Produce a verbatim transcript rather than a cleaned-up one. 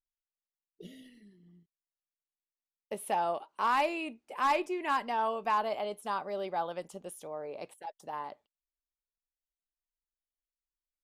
So I I do not know about it, and it's not really relevant to the story, except that